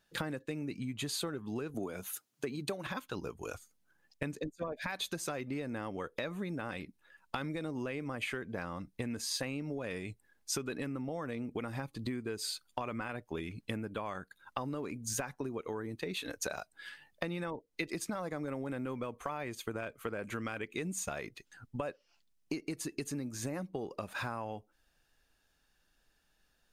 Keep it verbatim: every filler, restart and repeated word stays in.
kind of thing that you just sort of live with, that you don't have to live with. And, and so I've hatched this idea now where every night I'm going to lay my shirt down in the same way so that in the morning, when I have to do this automatically in the dark, I'll know exactly what orientation it's at. And, you know, it, it's not like I'm going to win a Nobel Prize for that, for that dramatic insight, but it, it's, it's an example of how